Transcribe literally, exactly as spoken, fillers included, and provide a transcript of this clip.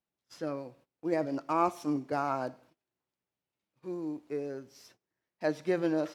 So we have an awesome God who is has given us